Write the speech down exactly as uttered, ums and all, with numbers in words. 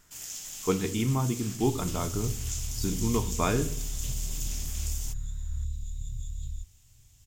Von der ehemaligen Burganlage sind nur noch Wall